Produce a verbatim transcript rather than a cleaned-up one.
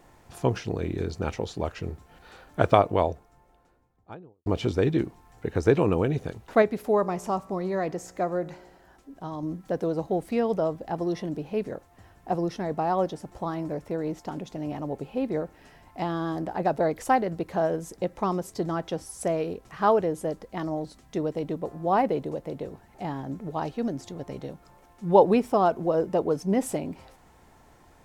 functionally is natural selection. I thought, well, I know as much as they do because they don't know anything. Right before my sophomore year, I discovered um, that there was a whole field of evolution and behavior. Evolutionary biologists applying their theories to understanding animal behavior. And I got very excited because it promised to not just say how it is that animals do what they do, but why they do what they do and why humans do what they do. What we thought was, that was missing